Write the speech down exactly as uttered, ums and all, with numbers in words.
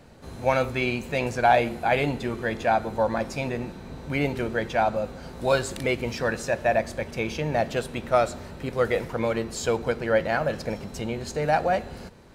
One of the things that I, I didn't do a great job of, or my team didn't, we didn't do a great job of, was making sure to set that expectation that just because people are getting promoted so quickly right now that it's going to continue to stay that way.